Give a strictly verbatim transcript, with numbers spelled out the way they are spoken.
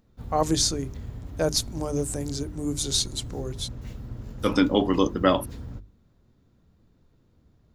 Obviously, that's one of the things that moves us in sports. Something overlooked about